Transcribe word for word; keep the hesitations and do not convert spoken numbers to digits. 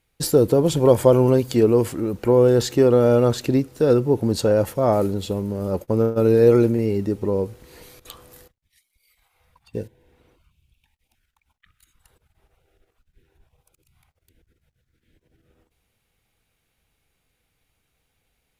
Dopo se provo a farlo uno anch'io, lo, lo provai a scrivere una scritta e dopo cominciai a farlo, insomma, quando ero alle medie proprio. Sì.